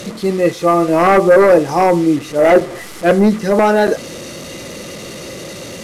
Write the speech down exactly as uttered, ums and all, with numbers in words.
که نشانه ها به او الهام می شود و می تواند